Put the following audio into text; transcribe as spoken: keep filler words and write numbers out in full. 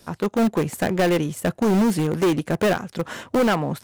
con questa gallerista, a cui il museo dedica peraltro una mostra